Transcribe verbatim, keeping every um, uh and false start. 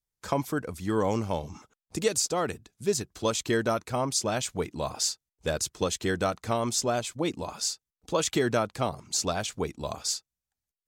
comfort of your own home. To get started, visit plushcare.com slash weight loss. That's plushcare.com slash weight loss. plushcare.com slash weight loss.